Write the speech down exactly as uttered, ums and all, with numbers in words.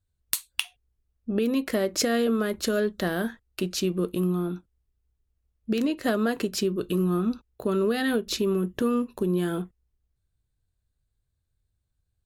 Binika cai macol tar kicibo i ngom. Binika ma kicibo i ngom kun wene ocimo tung kunyango.